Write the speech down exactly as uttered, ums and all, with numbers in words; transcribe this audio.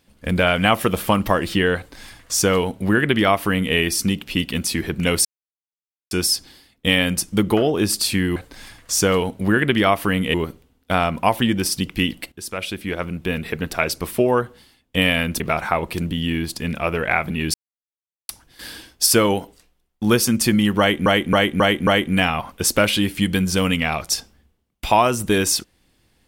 And uh, now for the fun part here. So we're going to be offering a sneak peek into hypnosis. And the goal is to, so we're going to be offering a, um, offer you the sneak peek, especially if you haven't been hypnotized before, and about how it can be used in other avenues. So listen to me right, right, right, right, right now, especially if you've been zoning out. Pause this